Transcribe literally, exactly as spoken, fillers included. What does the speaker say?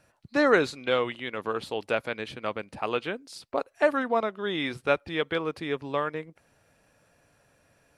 There is no universal definition of intelligence, but everyone agrees that the ability of learning